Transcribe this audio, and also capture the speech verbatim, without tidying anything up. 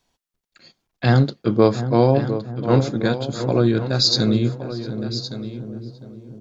And, above all, don't forget to follow your destiny.